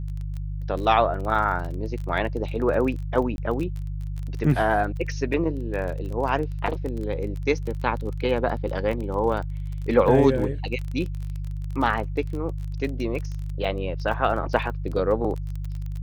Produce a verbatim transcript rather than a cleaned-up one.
بيطلعوا انواع ميوزك معينه كده حلوه قوي قوي قوي، بتبقى ميكس بين ال- اللي هو عارف عارف ال- التيست بتاع تركيا بقى في الاغاني، اللي هو العود ايوه ايوه والحاجات دي مع التكنو، بتدي ميكس. يعني بصراحه انا انصحك تجربه